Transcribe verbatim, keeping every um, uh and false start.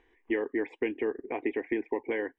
your your sprinter athlete or field sport player